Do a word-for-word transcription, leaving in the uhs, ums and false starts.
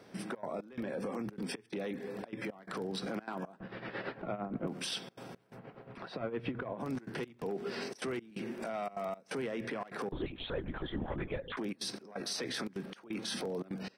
we've got a limit of one hundred fifty A P I calls an hour. Um, oops. So if you've got one hundred people, three uh, three A P I calls each, say, because you want to get tweets, like six hundred tweets for them,